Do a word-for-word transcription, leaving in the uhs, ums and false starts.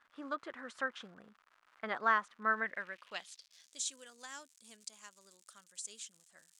He looked at her searchingly, and at last murmured a request that she would allow him to have a little conversation with her.